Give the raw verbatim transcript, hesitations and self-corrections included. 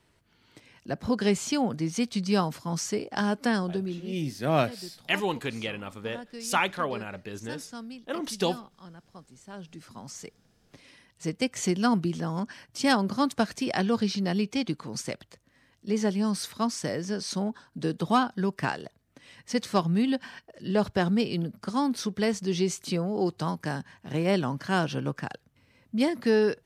La progression des étudiants français a atteint en deux mille huit. Everyone couldn't get enough of it. Sidecar went out of business. And I'm still en apprentissage du français. Cet excellent bilan tient en grande partie à l'originalité du concept. Les alliances françaises sont de droit local. Cette formule leur permet une grande souplesse de gestion autant qu'un réel ancrage local. Bien que